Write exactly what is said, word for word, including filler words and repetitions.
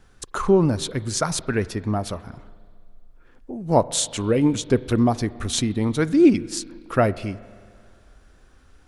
Coolness exasperated Mazarin. "What strange diplomatic proceedings are these?" cried he.